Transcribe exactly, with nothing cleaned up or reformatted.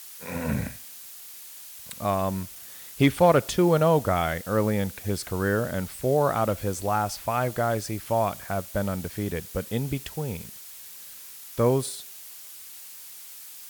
um, he fought a two and oh guy early in his career, and four out of his last five guys he fought have been undefeated. But in between, those